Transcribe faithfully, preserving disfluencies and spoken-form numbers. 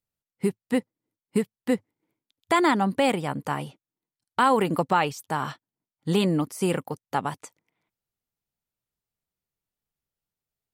Hyppy, hyppy. Tänään on perjantai. Aurinko paistaa. Linnut sirkuttavat.